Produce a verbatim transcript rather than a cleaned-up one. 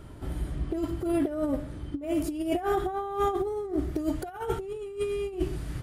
टुकड़ों में जी रहा हूँ तू कहीं